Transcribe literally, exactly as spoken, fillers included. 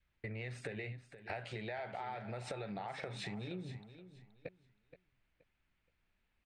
انيستا ليه؟ هات لي لاعب قعد مثلا عشر سنين